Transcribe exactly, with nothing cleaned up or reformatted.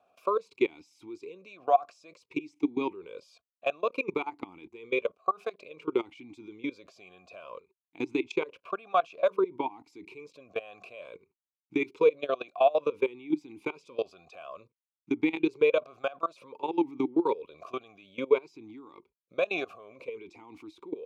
First guests was indie rock six-piece The Wilderness, and looking back on it, they made a perfect introduction to the music scene in town, as they checked pretty much every box a Kingston band can. They've played nearly all the venues and festivals in town. The band is made up of members from all over the world, including the U S and Europe, many of whom came to town for school.